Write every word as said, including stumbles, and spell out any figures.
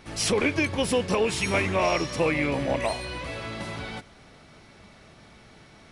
それでこそ倒しがいがあるというもの。